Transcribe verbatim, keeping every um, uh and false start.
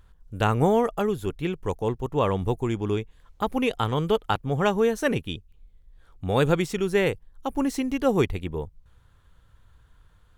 ডাঙৰ আৰু জটিল প্ৰকল্পটো আৰম্ভ কৰিবলৈ আপুনি আনন্দত আত্মহাৰা হৈ আছে নেকি? মই ভাবিছিলো যে আপুনি চিন্তিত হৈ থাকিব।